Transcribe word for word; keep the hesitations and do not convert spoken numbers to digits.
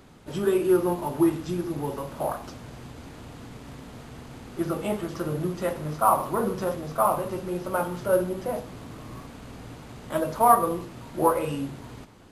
Judaism of which Jesus was a part. Is of interest to the New Testament scholars. We're New Testament scholars. That just means somebody who studied the New Testament. And the Targums were a